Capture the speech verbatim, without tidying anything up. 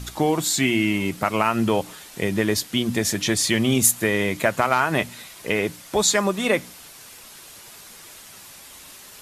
scorsi, parlando eh, delle spinte secessioniste catalane. Eh, possiamo dire